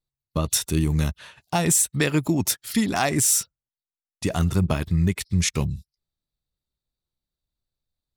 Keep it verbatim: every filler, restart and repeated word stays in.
bat der Junge. »Eis wäre gut, viel Eis!« Die anderen beiden nickten stumm.